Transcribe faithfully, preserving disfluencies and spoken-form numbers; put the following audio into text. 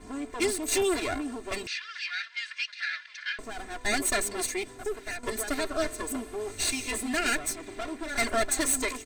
is Julia, and Julia is a character on Sesame Street who happens to have autism. She is not an autistic